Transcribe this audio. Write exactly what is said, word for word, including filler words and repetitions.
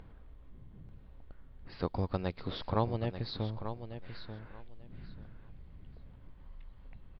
Estou colocando aqui os cromos, né, pessoal? Os cromos, né, pessoal?